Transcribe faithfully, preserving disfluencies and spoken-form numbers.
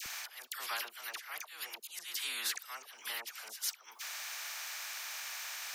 and provided an attractive and easy-to-use content management system.